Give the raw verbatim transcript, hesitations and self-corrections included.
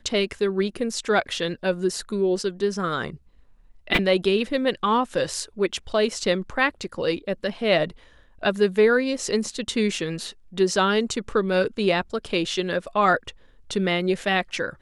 take the reconstruction of the schools of design, and they gave him an office which placed him practically at the head of the various institutions designed to promote the application of art to manufacture.